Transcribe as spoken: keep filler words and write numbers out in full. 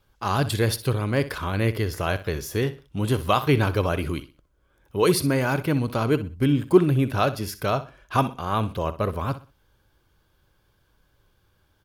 آج ریستوراں میں کھانے کے ذائقے سے مجھے واقعی ناگواری ہوئی۔ وہ اس معیار کے مطابق بالکل نہیں تھا جس کا ہم عام طور پر وہاں